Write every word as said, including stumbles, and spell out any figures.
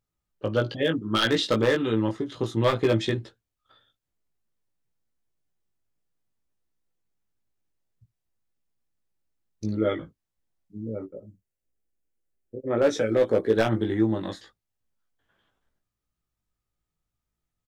طب ده انت هي معلش، طب هي اللي المفروض تخصم لها كده مش انت؟ لا لا لا لا، ملهاش علاقة كده، اعمل بالهيومن اصلا.